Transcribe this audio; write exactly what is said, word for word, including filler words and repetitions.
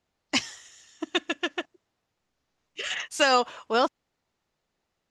So, we'll